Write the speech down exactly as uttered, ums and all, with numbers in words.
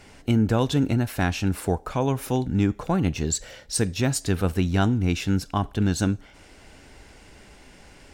indulging in a fashion for colorful new coinages suggestive of the young nation's optimism